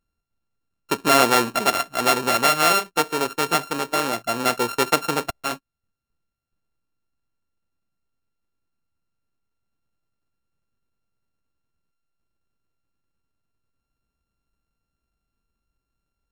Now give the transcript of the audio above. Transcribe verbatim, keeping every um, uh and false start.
कितना है भाई, अगर ज़्यादा है तो फिर उसके हिसाब से लेता हूँ, या कम है तो उसके हिसाब से लेता हूँ।